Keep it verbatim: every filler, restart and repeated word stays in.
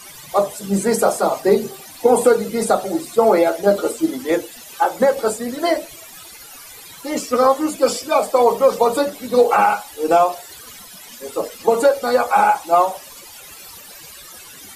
optimiser sa santé, consolider sa position et admettre ses limites. Admettre ses limites. Et je suis rendu ce que je suis là à cet âge-là. Je vais-tu être plus gros? Ah, non. C'est ça. Je vais-tu être meilleur? Ah, non.